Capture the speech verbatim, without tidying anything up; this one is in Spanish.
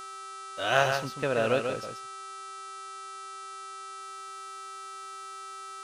Ah, es un quebradero de cabeza.